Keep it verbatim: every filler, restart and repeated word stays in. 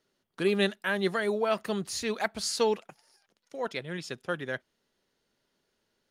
Good evening, and you're very welcome to episode forty. I nearly said thirty there.